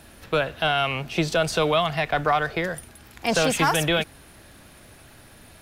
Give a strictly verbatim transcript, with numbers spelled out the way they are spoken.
But um, she's done so well, and heck, I brought her here. And so she's, she's been doing